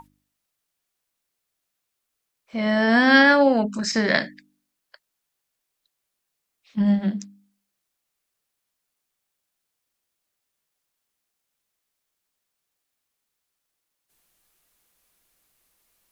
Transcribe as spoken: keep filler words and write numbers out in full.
天，我不是人。嗯，